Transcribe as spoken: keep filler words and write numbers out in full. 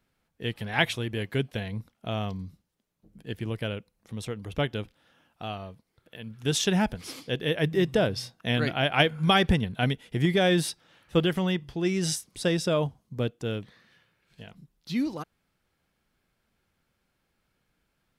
it can actually be a good thing um, if you look at it from a certain perspective. Uh, and this shit happens. It it, it does. And right. I, I, my opinion. I mean, if you guys feel differently, please say so. But uh, yeah. Do you like?